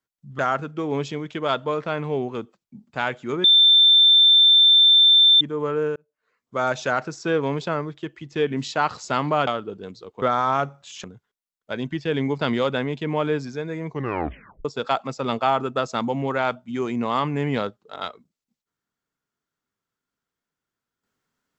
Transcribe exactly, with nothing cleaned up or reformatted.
شرط دومش این بود که بعد بالاترین حقوق ترکیبا بگیره دوباره و شرط سومش هم بود که پیتر لیم شخصا باید قرارداد امضا کنه. بعد شونه بعد این پیتر لیم گفتم یه آدمیه که مالزی زندگی میکنه مثلا قرارداد بستن با مربی و اینا هم نمیاد